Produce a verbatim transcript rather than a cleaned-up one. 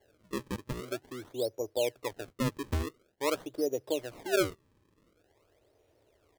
qui su Apple Podcast. Ora si chiede cosa sia